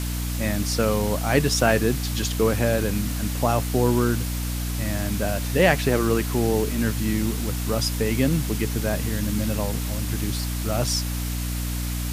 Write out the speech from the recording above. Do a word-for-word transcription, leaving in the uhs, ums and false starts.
And so I decided to just go ahead and, and plow forward. And uh, today I actually have a really cool interview with Russ Fagan. We'll get to that here in a minute. I'll, I'll introduce Russ.